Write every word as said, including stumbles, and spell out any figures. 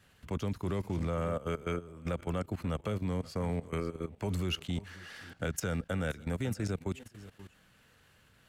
W początku roku dla, dla Polaków na pewno są podwyżki cen energii. No więcej zapłaci.